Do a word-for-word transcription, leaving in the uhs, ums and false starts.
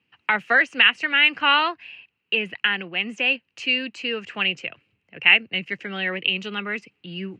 Our first mastermind call is on Wednesday, two two of twenty-two. Okay. And if you're familiar with angel numbers, you